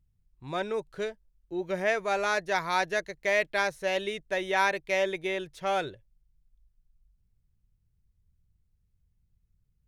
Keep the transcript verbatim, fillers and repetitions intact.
मनुक्ख उगहयवला जहाजक कएटा शैली तैयार कयल गेल छल।